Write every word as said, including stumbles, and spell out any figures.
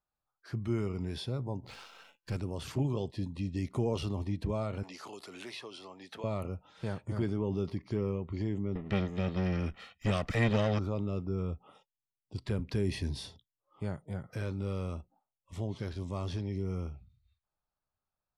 gebeuren is. Hè? Want kijk, er was vroeger al die, die decors er nog niet waren, die grote lichtshows er nog niet waren. Ja, ik ja. weet wel dat ik uh, op een gegeven moment ben naar uh, Jaap Edel gegaan naar de, de Temptations. Ja, ja. En uh, dat vond ik echt een waanzinnige